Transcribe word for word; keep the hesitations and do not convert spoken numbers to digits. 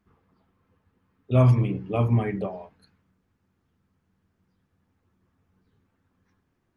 Love me, love my dog.